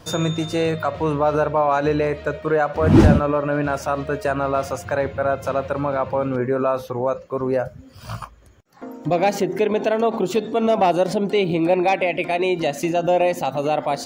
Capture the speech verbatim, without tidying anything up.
समितीचे कापूस बाजारभाव आलेले आहेत। तत्पूर्वी आपण चॅनलवर नवीन असाल तर चॅनलला सबस्क्राइब करा। चला तर मग आपण व्हिडिओला सुरुवात करूया। बघा शेतकरी मित्रांनो, कृषी उत्पन्न बाजार समिती हिंगणघाट या ठिकाणी जास्तीचा दर आहे सात हजार पाचशे